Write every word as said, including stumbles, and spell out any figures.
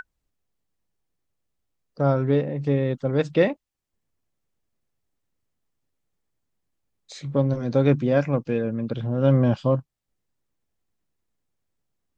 Tal vez, que tal vez qué, sí, cuando me toque pillarlo, pero mientras no den mejor.